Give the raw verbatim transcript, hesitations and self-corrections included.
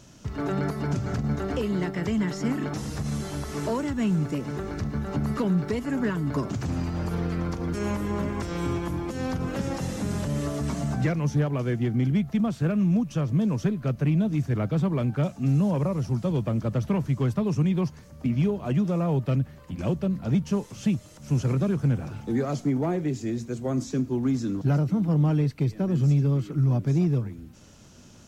En la cadena SER, Hora veinte, con Pedro Blanco. Ya no se habla de diez mil víctimas, serán muchas menos. El Katrina, dice la Casa Blanca, no habrá resultado tan catastrófico. Estados Unidos pidió ayuda a la OTAN y la OTAN ha dicho sí. Su secretario general. La razón formal es que Estados Unidos lo ha pedido.